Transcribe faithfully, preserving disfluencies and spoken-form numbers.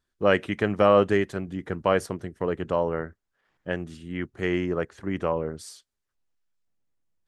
Like you can validate and you can buy something for like a dollar and you pay like three dollars.